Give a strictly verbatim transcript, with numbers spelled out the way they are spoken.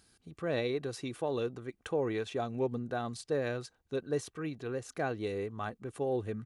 He prayed, as he followed the victorious young woman downstairs, that l'esprit de l'escalier might befall him.